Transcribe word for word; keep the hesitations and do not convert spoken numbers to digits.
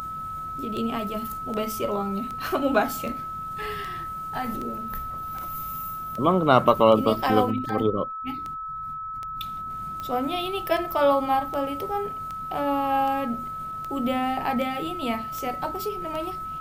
Jadi ini aja, mubazir uangnya. Mubazir. Aduh. Emang kenapa kalau nonton film superhero? Ya. Soalnya ini kan kalau Marvel itu kan uh, udah ada ini ya, share apa sih namanya?